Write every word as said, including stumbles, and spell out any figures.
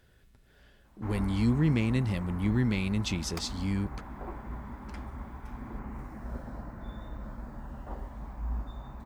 When you remain in him, when you remain in Jesus, you